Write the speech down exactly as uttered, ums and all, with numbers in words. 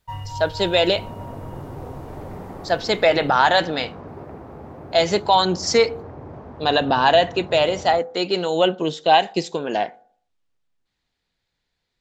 सबसे पहले सबसे पहले भारत में ऐसे कौन से मतलब भारत के पहले साहित्य के नोबेल पुरस्कार किसको मिला है?